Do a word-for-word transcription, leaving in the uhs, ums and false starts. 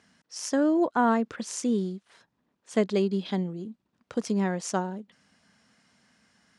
"So I perceive," said Lady Henry, putting her aside.